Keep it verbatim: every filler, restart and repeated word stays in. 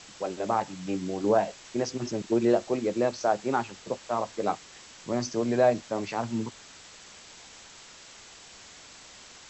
ولا بعد الجيم والوقت. في ناس مثلا تقول لي لا كل قبلها بساعتين عشان تروح تعرف تلعب، وناس تقول لي لا انت مش عارف